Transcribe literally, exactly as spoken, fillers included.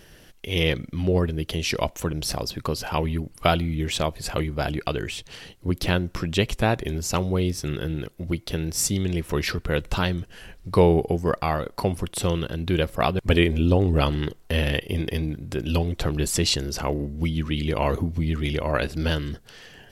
uh, more than they can show up for themselves, because how you value yourself is how you value others. We can project that in some ways, and, and we can seemingly for a short period of time go over our comfort zone and do that for others. But in the long run, uh, in, in the long-term decisions, how we really are, who we really are as men,